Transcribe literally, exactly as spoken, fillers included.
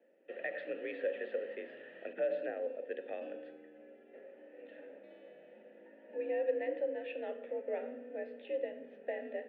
Excellent research facilities and personnel of the department. We have an international program where students spend